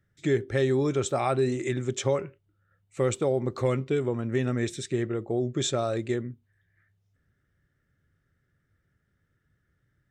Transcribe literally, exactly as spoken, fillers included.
periode, der startede i elleve tolv. Første år med Conte, hvor man vinder mesterskabet og går ubesejret igennem.